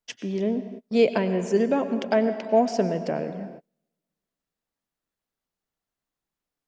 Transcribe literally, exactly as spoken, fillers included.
Spielen je eine Silber- und eine Bronzemedaille.